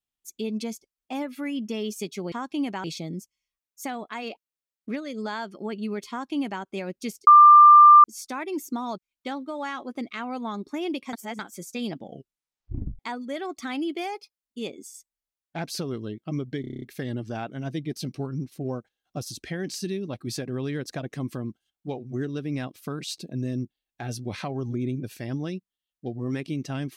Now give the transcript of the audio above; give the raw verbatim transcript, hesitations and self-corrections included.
in just everyday situations, talking about patients. So I really love what you were talking about there with just starting small. Don't go out with an hour-long plan because that's not sustainable. A little tiny bit is. Absolutely. I'm a big fan of that. And I think it's important for us as parents to do. Like we said earlier, it's got to come from what we're living out first. And then as how we're leading the family, what we're making time